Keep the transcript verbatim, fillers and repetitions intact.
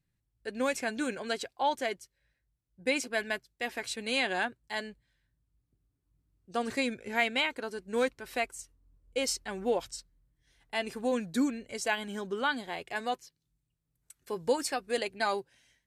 het nooit gaan doen. Omdat je altijd bezig bent met perfectioneren. En dan ga je, ga je merken dat het nooit perfect is en wordt. En gewoon doen is daarin heel belangrijk. En wat voor boodschap wil ik nou